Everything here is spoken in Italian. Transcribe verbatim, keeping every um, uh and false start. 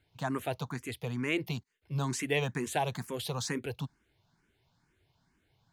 che hanno fatto questi esperimenti non si deve pensare che fossero sempre tutti